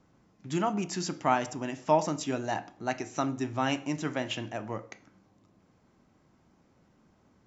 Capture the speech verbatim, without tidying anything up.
Do not be too surprised when it falls onto your lap like it's some divine intervention at work.